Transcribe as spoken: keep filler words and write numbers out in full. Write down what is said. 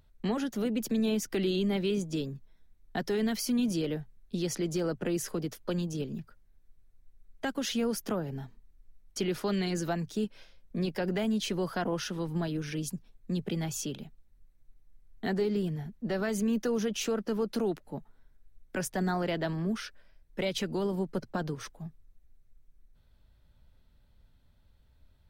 может выбить меня из колеи на весь день, а то и на всю неделю, если дело происходит в понедельник. Так уж я устроена. Телефонные звонки никогда ничего хорошего в мою жизнь не приносили. «Аделина, да возьми ты уже чёртову трубку!» — простонал рядом муж, пряча голову под подушку.